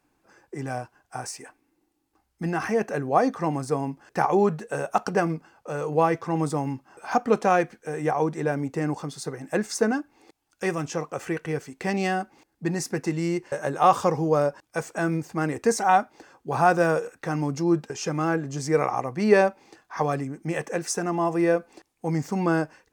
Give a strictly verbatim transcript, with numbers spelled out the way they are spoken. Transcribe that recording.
إلى آسيا. من ناحية الواي كروموزوم تعود أقدم واي كروموزوم هابلوتايب يعود إلى مئتين وخمسة وسبعين ألف سنة، أيضا شرق أفريقيا في كينيا. بالنسبة لي الآخر هو إف إم ثمانية تسعة، وهذا كان موجود شمال الجزيرة العربية حوالي مئة ألف سنة ماضية، ومن ثم